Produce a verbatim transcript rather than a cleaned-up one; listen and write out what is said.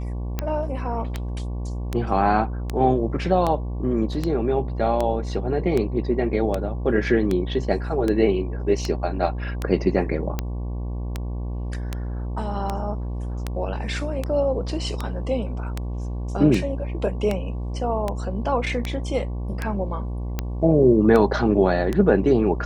Hello，你好。你好啊，嗯，我不知道嗯你最近有没有比较喜欢的电影可以推荐给我的，或者是你之前看过的电影你特别喜欢的，可以推荐给我。啊、我来说一个我最喜欢的电影吧。呃，是嗯，一个日本电影，叫《横道世之介》，你看过吗？哦，没有看过哎，日本电影我